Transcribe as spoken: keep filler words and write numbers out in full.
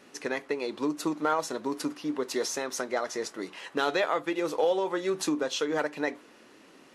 It's connecting a Bluetooth mouse and a Bluetooth keyboard to your Samsung Galaxy S three. Now there are videos all over YouTube that show you how to connect